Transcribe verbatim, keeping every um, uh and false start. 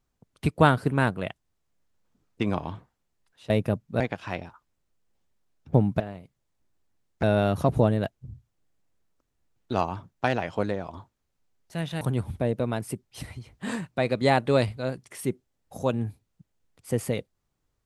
ที่กว้างขึ้นมากเลยอะจริงเหรอไปกับแบบไปกับใครอ่ะผมไปเอ่อครอบครัวนี่แหละเหรอไปหลายคนเลยเหรอใช่ใช่คนอยู่ไปประมาณสิบไปกับญาติด้วยก็สิบคนเศษ